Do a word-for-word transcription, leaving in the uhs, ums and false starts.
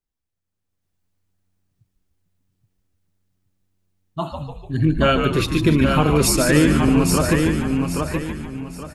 صح. انت بتشتكي من حر الصعيد المطرقي.